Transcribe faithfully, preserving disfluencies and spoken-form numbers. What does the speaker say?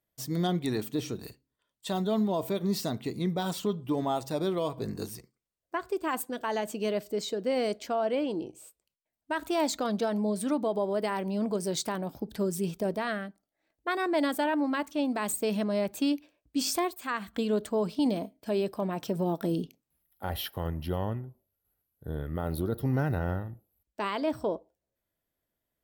تصمیمم گرفته شده. چندان موافق نیستم که این بحث رو دو مرتبه راه بندازیم. وقتی تصمیم غلطی گرفته شده چاره ای نیست. وقتی اشکان جان موضوع رو با بابا در میون گذاشتن و خوب توضیح دادن، منم به نظرم اومد که این بسته حمایتی بیشتر تحقیر و توهینه تا یه کمک واقعی. اشکان جان؟ منظورتون منم؟ بله خب.